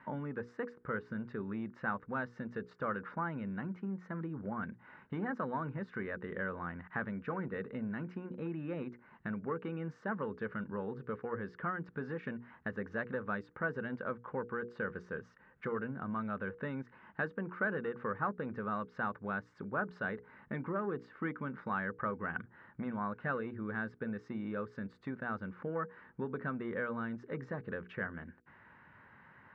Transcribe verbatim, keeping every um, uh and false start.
only the sixth person to lead Southwest since it started flying in nineteen seventy-one. He has a long history at the airline, having joined it in nineteen eighty-eight and working in several different roles before his current position as Executive Vice President of Corporate Services. Jordan, among other things, has been credited for helping develop Southwest's website and grow its frequent flyer program. Meanwhile, Kelly, who has been the C E O since two thousand four, will become the airline's executive chairman.